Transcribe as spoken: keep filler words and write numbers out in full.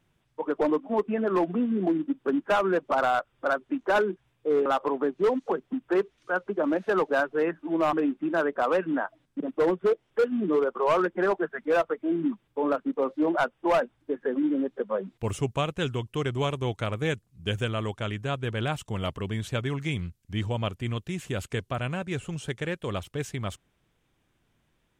porque cuando tú no tienes lo mínimo indispensable para practicar eh, la profesión, pues usted prácticamente lo que hace es una medicina de caverna. Y entonces, término de probable creo que se queda pequeño con la situación actual que se vive en este país. Por su parte, el doctor Eduardo Cardet, desde la localidad de Velasco, en la provincia de Holguín, dijo a Martín Noticias que para nadie es un secreto las pésimas